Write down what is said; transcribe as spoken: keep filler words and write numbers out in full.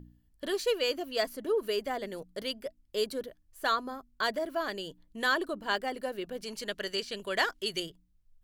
ఋషి వేదవ్యాసుడు వేదాలను రిగ్, యజుర్, సామ, అథర్వ అనే నాలుగు భాగాలుగా విభజించిన ప్రదేశం కూడా ఇదే.